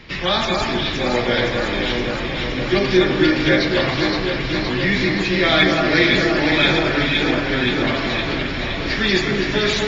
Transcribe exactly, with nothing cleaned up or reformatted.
Processes for that information built in a really fast process. We're using T I's latest O L E D three processor. three is the first